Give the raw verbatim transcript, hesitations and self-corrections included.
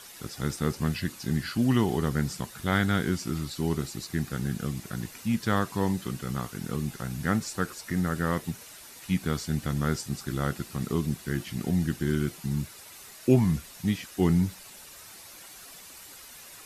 Das heißt, also man schickt es in die Schule oder wenn es noch kleiner ist, ist es so, dass das Kind dann in irgendeine Kita kommt und danach in irgendeinen Ganztagskindergarten. Kitas sind dann meistens geleitet von irgendwelchen umgebildeten, um, nicht un,